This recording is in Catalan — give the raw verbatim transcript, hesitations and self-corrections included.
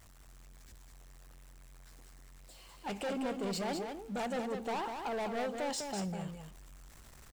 Aquell mateix any va debutar a la Volta a Espanya.